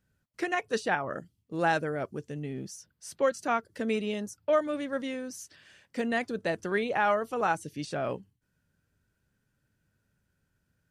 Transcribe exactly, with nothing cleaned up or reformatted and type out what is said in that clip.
Connect the shower. Lather up with the news, sports talk, comedians, or movie reviews. Connect with that three-hour philosophy show.